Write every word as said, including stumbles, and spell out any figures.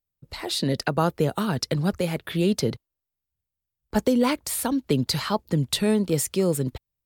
passionate about their art and what they had created, but they lacked something to help them turn their skills and